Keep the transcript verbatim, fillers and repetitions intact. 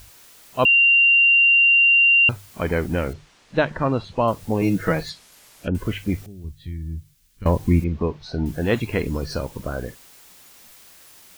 I don't know. That kind of sparked my interest and pushed me forward to start reading books and, and educating myself about it.